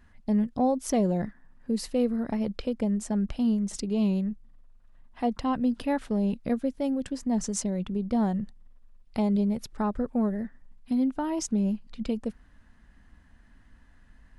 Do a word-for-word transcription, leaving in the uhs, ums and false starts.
and an old sailor, whose favor I had taken some pains to gain, had taught me carefully everything which was necessary to be done, and in its proper order, and advised me to take the